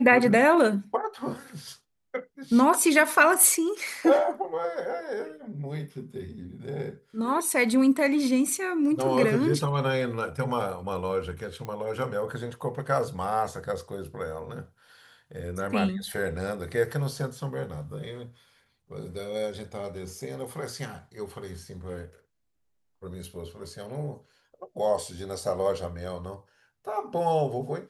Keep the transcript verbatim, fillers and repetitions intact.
Idade dela? Quatro anos. Nossa, e já fala assim. Ah, é, é muito terrível, né? Nossa, é de uma inteligência muito Não, outro dia grande. tava na, na- tem uma, uma loja que é uma loja Mel que a gente compra aquelas massas, aquelas coisas para ela, né? É, na Sim. Armarinhos Fernando, que é aqui no centro de São Bernardo. Aí daí a gente tava descendo, eu falei assim, ah, eu falei assim para minha esposa, falei assim, eu não, eu não gosto de ir nessa loja Mel, não. Tá bom, vovô.